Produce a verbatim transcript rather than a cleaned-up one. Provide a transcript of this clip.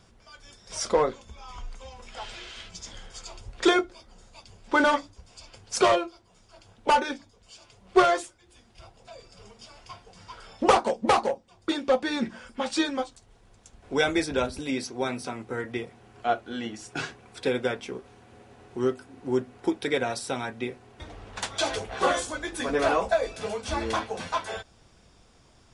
Skull. Clip. Winner. Skull. Body. Worst. Back up, back up. Pin pa pin. Machine, machine. We are busy at least one song per day. At least. To tell God truth. We would put together a song a day. What do you know?